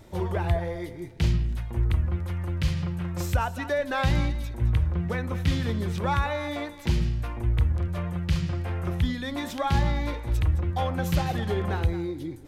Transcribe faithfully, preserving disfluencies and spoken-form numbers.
Alright. Saturday night, when the feeling is right. The feeling is right on a Saturday night.